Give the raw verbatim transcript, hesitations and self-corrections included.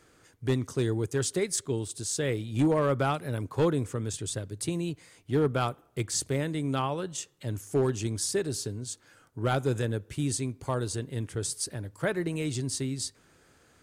been clear with their state schools to say, you are about, and I'm quoting from Mister Sabatini, you're about expanding knowledge and forging citizens rather than appeasing partisan interests and accrediting agencies.